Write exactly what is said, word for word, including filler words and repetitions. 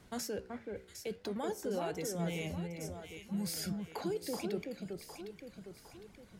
ます。えっと、まずはですね、もうすっごいドキドキ。